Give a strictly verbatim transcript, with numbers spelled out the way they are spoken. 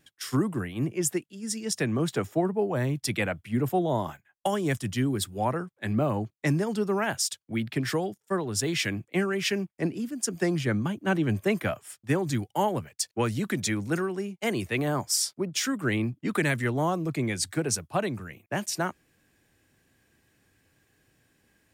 TruGreen is the easiest and most affordable way to get a beautiful lawn. All you have to do is water and mow, and they'll do the rest. Weed control, fertilization, aeration, and even some things you might not even think of. They'll do all of it, while you can do literally anything else. With TruGreen, you can have your lawn looking as good as a putting green. That's not